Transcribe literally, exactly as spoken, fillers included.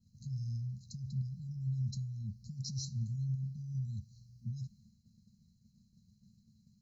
uh, talked about entering into a purchase and agreement only with